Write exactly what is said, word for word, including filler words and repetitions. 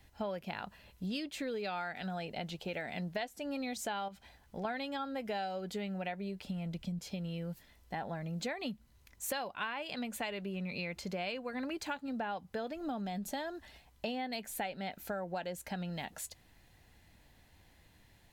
Holy cow. You truly are an elite educator, investing in yourself, learning on the go, doing whatever you can to continue that learning journey. So I am excited to be in your ear today. We're going to be talking about building momentum and excitement for what is coming next.